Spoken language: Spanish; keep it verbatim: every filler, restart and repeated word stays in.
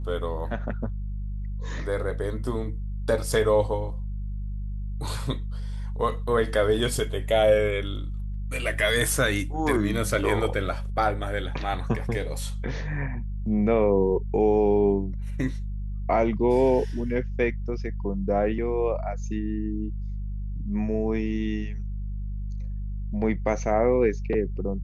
pero de repente un tercer ojo o, o el cabello se te cae del- de la cabeza y Uy, termina saliéndote no. en las palmas de las manos, qué asqueroso. No, o algo, un efecto secundario así muy, muy pasado es que de pronto